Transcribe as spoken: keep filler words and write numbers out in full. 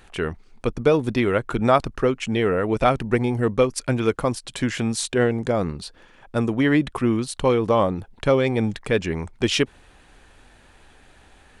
but the Belvedere could not approach nearer without bringing her boats under the Constitution's stern guns, and the wearied crews toiled on, towing and kedging the ship.